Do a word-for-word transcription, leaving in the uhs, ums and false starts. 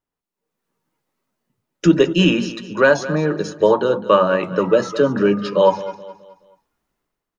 To the east, Grasmere is bordered by the Western Ridge of